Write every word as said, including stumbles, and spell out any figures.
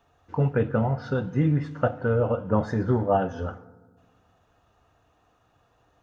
Compétences d'illustrateur dans ses ouvrages.